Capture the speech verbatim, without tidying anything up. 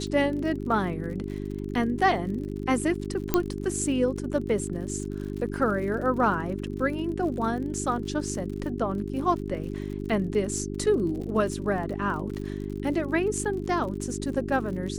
watched and admired, and then, as if to put the seal to the business, the courier arrived, bringing the one Sancho sent to Don Quixote, and this, too, was read out, and it raised some doubts as to the governor's